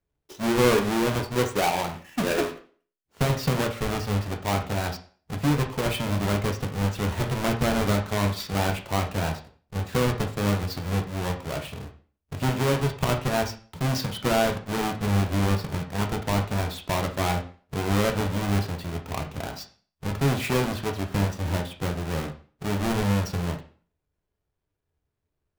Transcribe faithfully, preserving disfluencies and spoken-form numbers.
You, you almost missed that one. Right. Thanks so much for listening to the podcast. If you have a question you'd like us to answer, head to mikereiner.com slash podcast and fill out the form to submit your question. If you enjoyed this podcast, please subscribe, rate, and review us on Apple Podcasts, Spotify, or wherever you listen to your podcast. And please share this with your friends and help spread the word. We really need some